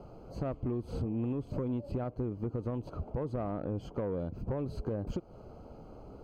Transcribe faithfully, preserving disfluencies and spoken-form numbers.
C plus mnóstwo inicjatyw wychodzących poza szkołę w Polskę.